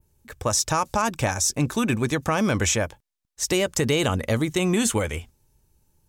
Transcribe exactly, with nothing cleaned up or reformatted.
plus top podcasts included with your Prime membership. Stay up to date on everything newsworthy.